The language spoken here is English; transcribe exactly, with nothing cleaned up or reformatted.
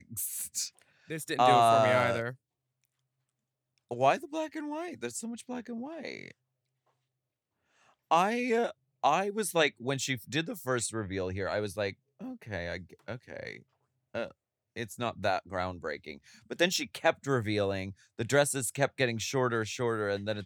next. This didn't do uh, it for me either. Why the black and white? There's so much black and white. I uh, I was like, when she did the first reveal here, I was like, okay, I, okay. Uh, it's not that groundbreaking. But then she kept revealing. The dresses kept getting shorter, shorter, and then at